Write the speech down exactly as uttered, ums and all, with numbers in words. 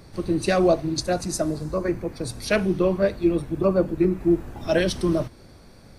potencjału administracji samorządowej poprzez przebudowę i rozbudowę budynku aresztu na